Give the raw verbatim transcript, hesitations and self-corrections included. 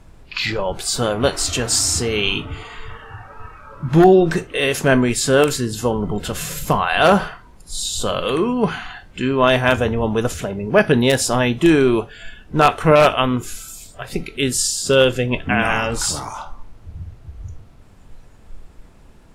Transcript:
job. So let's just see. Borg, if memory serves, is vulnerable to fire. So, do I have anyone with a flaming weapon? Yes, I do. Nakra, unf I think, is serving as... Nakra.